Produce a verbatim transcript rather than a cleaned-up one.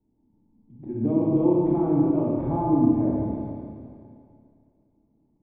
Th- those kinds of commentaries